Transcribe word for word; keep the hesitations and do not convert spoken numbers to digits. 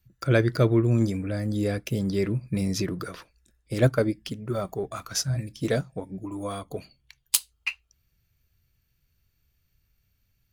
kalabika bulungi mu langi yaako enjeru n'enzirugavu era kabikkiddwako akasaanikira waggulu waako.